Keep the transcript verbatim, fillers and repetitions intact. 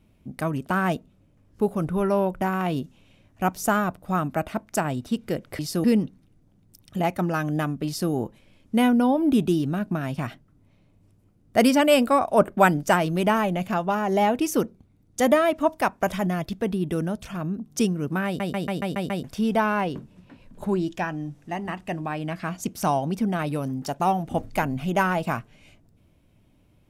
เกาหลีใต้ผู้คนทั่วโลกได้รับทราบความประทับใจที่เกิดขึ้นและกำลังนำไปสู่แนวโน้มดีๆมากมายค่ะแต่ดิฉันเองก็อดหวั่นใจไม่ได้นะคะว่าแล้วที่สุดจะได้พบกับประธานาธิบดีโดนัลด์ทรัมป์จริงหรือไม่ที่ได้คุยกันและนัดกันไว้นะคะสิบสองมิถุนายนจะต้องพบกันให้ได้ค่ะ